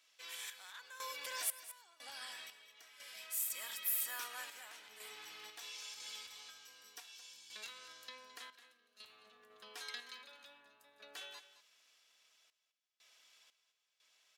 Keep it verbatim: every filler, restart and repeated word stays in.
А на утро стало сердце оловянным.